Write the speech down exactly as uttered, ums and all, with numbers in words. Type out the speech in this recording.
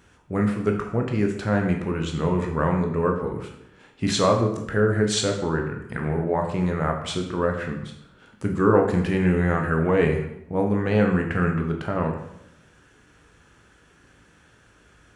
When for the twentieth time he put his nose around the doorpost, he saw that the pair had separated and were walking in opposite directions, the girl continuing on her way, while the man returned to the town.